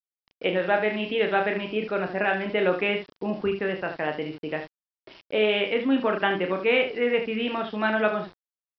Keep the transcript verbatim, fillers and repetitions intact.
eh, nos va a permitir, os va a permitir conocer realmente lo que es un juicio de estas características. Eh, es muy importante porque decidimos, Humanos lo